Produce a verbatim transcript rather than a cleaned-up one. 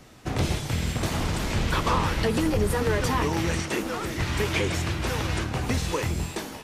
Come on. A unit is under attack. No resting. Make haste. This way.